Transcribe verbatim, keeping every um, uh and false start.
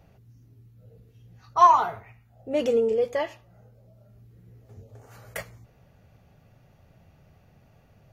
R. Beginning letter.